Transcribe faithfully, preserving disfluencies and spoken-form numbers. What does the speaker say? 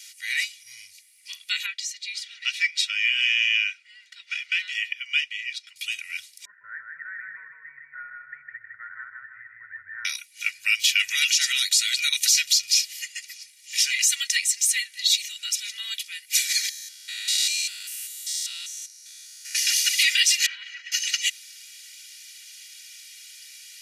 Really? Mm. What, about how to seduce women? I think so, yeah, yeah, yeah. Mm, maybe, maybe, it, maybe it is completely real. At Rancho, Rancho Relaxo, isn't that off The Simpsons? Is it? If someone texted to say that she thought that's where Marge went. Can you imagine that?